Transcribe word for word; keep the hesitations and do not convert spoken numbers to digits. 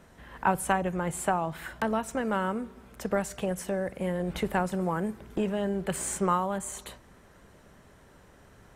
outside of myself. I lost my mom to breast cancer in two thousand one. Even the smallest